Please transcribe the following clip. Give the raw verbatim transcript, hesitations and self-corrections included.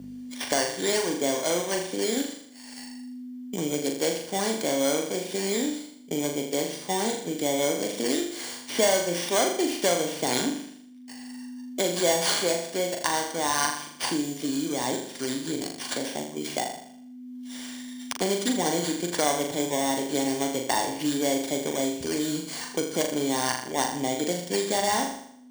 So here we go over here. We look at this point, go over here. We look at this point, we go over here. So the slope is still the same. It just shifted our graph to the right three units, just like we said. And if you wanted, you could draw the table out again and look at that. Zero take away three would put me at, what, negative three get out?